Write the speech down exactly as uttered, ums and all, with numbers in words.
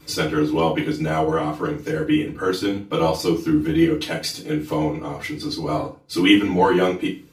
center as well, because now we're offering therapy in person, but also through video, text, and phone options as well. So even more young people